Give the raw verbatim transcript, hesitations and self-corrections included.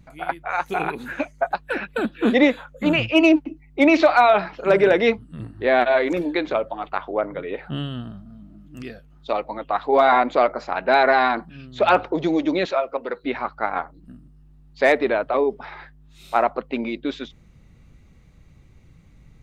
Gitu. Jadi ini ini ini soal lagi-lagi hmm. ya ini mungkin soal pengetahuan kali ya. Hmm. Yeah. Soal pengetahuan, soal kesadaran, hmm. soal ujung-ujungnya soal keberpihakan. Hmm. Saya tidak tahu para petinggi itu